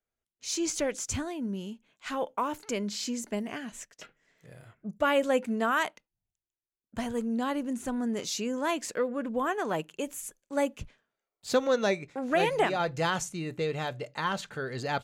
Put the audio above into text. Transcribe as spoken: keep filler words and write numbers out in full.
she starts telling me how often she's been asked. Yeah. By like not by like not even someone that she likes or would want to like. It's like someone like random. Like the audacity that they would have to ask her is absolutely